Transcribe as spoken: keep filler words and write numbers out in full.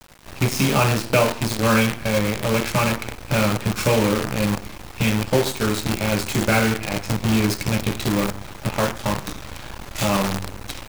You can see on his belt he's wearing an electronic um, controller, and in holsters he has two battery packs, and he is connected to a, a heart pump. Um,